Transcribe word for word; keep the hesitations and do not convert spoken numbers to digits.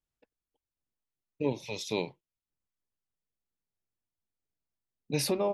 そうそうそう。で、その